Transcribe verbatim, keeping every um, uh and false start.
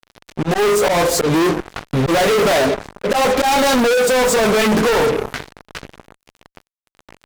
moles of solute divided by, बताओ क्या मैं मोल्स ऑफ सॉल्वेंट को